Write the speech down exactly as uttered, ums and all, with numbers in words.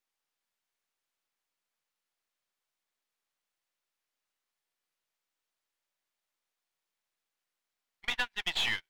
Mesdames et messieurs,